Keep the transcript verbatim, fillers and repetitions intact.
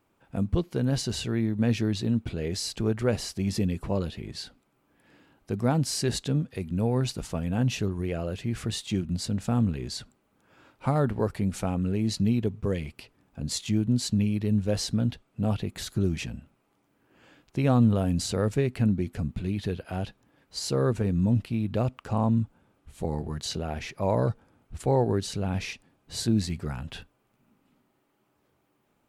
and put the necessary measures in place to address these inequalities. The grants system ignores the financial reality for students and families. Hard-working families need a break, and students need investment, not exclusion. The online survey can be completed at surveymonkey.com forward slash r forward slash Susie Grant.